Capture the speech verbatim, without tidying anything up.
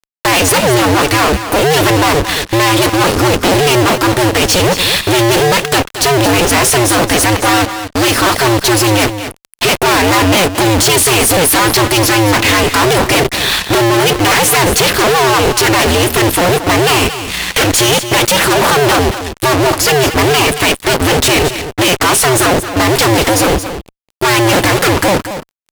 Tại rất nhiều hội thảo cũng như văn bản mà Hiệp hội gửi tới Liên Bộ Công Thương Tài chính về những bất cập trong điều hành giá xăng dầu thời gian qua gây khó khăn cho doanh nghiệp. Hệ quả là để cùng chia sẻ rủi ro trong kinh doanh mặt hàng có điều kiện, đổi mới đã giảm chiết khấu lỏng cho đại lý phân phối bán lẻ, thậm chí đã chiết khấu không đồng và buộc doanh nghiệp bán lẻ phải tự vận chuyển để có xăng dầu bán cho người tiêu dùng. Qua nhiều tháng cầm cự,